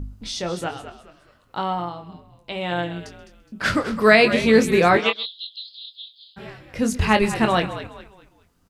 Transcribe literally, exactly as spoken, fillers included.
shows up. Um, and Greg hears the argument because Patty's kind of like